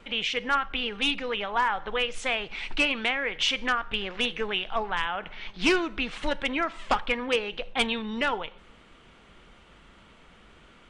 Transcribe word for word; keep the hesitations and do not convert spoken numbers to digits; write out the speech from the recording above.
should not be legally allowed, the way, say, gay marriage should not be legally allowed, you'd be flipping your fucking wig, and you know it.